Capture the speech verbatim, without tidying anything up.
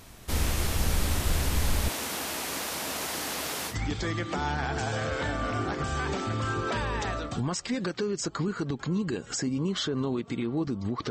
В Москве готовится к выходу книга, соединившая новые переводы двух